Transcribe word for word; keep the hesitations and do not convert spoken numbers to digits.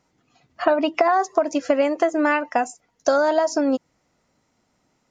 Fabricadas por diferentes marcas, todas las unidades